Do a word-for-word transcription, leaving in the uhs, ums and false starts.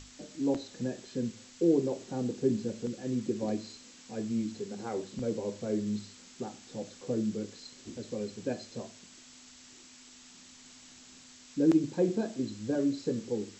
lost connection or not found the printer from any device I've used in the house, mobile phones, laptops, Chromebooks, as well as the desktop. Loading paper is very simple.